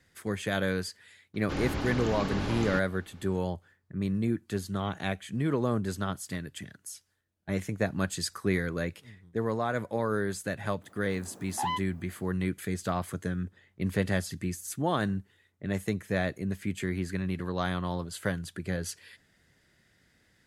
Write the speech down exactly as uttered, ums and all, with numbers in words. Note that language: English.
foreshadows, you know, if Grindelwald and he are ever to duel, I mean, Newt does not actually, Newt alone does not stand a chance. I think that much is clear. Like, mm-hmm. there were a lot of Aurors that helped Graves be subdued before Newt faced off with him in Fantastic Beasts one, and I think that in the future he's going to need to rely on all of his friends, because